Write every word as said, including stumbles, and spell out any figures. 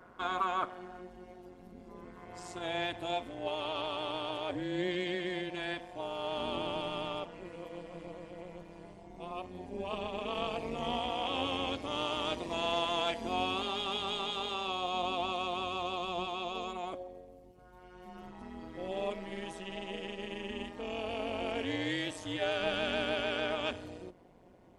Cette voix ineffable, am guardat ad lacar, o musique risière,